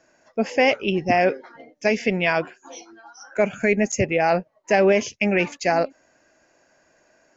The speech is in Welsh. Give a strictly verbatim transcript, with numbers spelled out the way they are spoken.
Bwffe, iddew, diffiniad, gorchwyn naturiol, dywyll enghreifftiol.